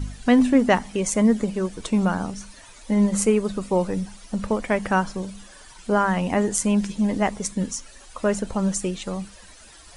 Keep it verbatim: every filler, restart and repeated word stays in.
When through that he ascended the hill for two miles, and then the sea was before him, and Portray Castle, lying, as it seemed to him at that distance, close upon the seashore.